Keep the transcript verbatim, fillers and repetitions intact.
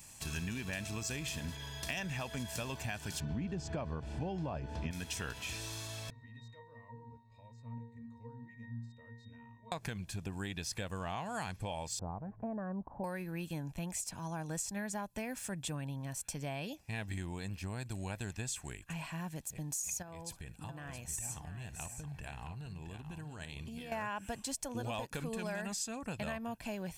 to the new evangelization and helping fellow Catholics rediscover full life in the Church. The Rediscover Hour with Paul Sadek and Corey Regan starts now. Welcome to the Rediscover Hour. I'm Paul Sadek. And I'm Corey Regan. Thanks to all our listeners out there for joining us today. Have you enjoyed the weather this week? I have. It's been it, so It's been up nice. and down nice. and up and down and a little bit of rain here. Yeah, but just a little Welcome bit cooler. Welcome to Minnesota, though. And I'm okay with